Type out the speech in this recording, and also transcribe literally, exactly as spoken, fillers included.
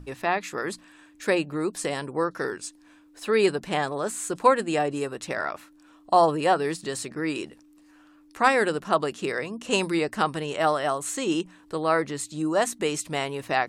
manufacturers, trade groups, and workers. Three of the panelists supported the idea of a tariff. All the others disagreed. Prior to the public hearing, Cambria Company L L C, the largest U S based manufacturer,